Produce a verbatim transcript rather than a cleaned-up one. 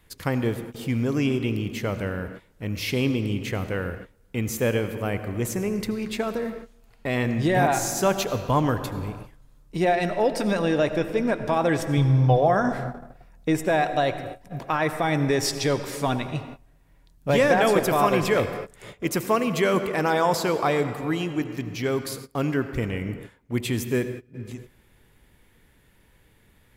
kind of humiliating each other and shaming each other instead of like listening to each other. And yeah. that's such a bummer to me. Yeah, and ultimately, like, the thing that bothers me more is that, like, I find this joke funny. Like, yeah, no, it's a funny joke. Me. It's a funny joke, and I also, I agree with the joke's underpinning, which is that